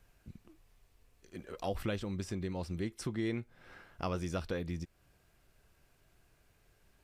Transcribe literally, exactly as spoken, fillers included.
auch vielleicht um ein bisschen dem aus dem Weg zu gehen, aber sie sagte, ey, die